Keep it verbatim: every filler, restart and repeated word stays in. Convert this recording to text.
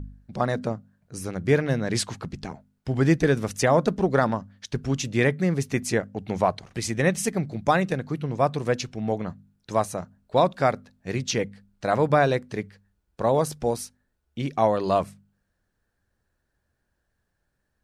компанията за набиране на рисков капитал. Победителят в цялата програма ще получи директна инвестиция от Novator. Присъединете се към компаниите, на които Novator вече помогна. Това са CloudCard, Recheck, Travel by Electric, ProLaspos и Our Love.